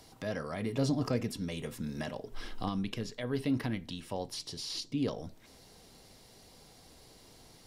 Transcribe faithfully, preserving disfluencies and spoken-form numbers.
better, right? It doesn't look like it's made of metal um, because everything kind of defaults to steel.